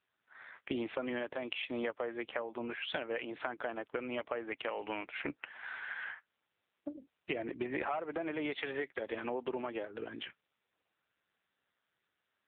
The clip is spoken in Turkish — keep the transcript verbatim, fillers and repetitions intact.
Bir insanı yöneten kişinin yapay zeka olduğunu düşünsene ve insan kaynaklarının yapay zeka olduğunu düşün. Yani bizi harbiden ele geçirecekler. Yani o duruma geldi bence.